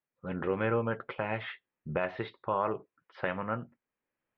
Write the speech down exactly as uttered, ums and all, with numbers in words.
When Romero met Clash bassist Paul Simonon.